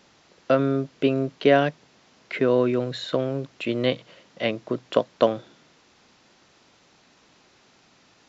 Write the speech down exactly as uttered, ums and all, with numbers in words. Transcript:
Ng Bee Kia Giam Yean Song Gerald and Goh Chok Tong